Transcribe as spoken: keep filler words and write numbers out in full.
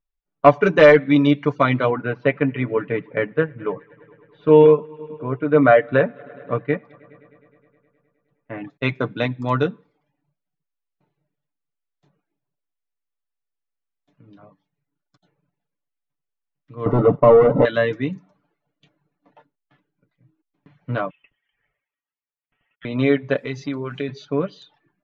After that, we need to find out the secondary voltage at the load. So go to the MATLAB, okay, and take a blank model. Now go to the power L I V. Now we need the A C voltage source.